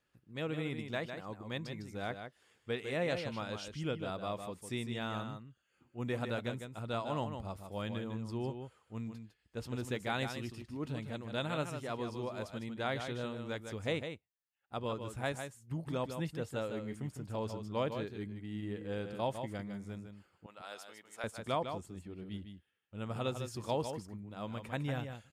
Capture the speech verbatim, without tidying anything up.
mehr oder weniger die gleichen Argumente gesagt, weil er ja schon mal als Spieler da war vor zehn Jahren und er hat da ganz, hat da auch noch ein paar Freunde und so und dass man das ja gar nicht so richtig beurteilen kann. Und dann hat er sich aber so, als man ihn dargestellt hat, und gesagt so, hey, aber das heißt, du glaubst nicht, dass da irgendwie fünfzehntausend Leute irgendwie äh, draufgegangen sind und alles. Das heißt, du glaubst es nicht, oder wie? Und dann hat er sich so rausgewunden. Aber man kann ja